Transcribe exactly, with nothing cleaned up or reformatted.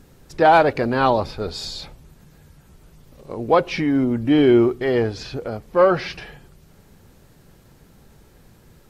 Static analysis. What you do is uh, first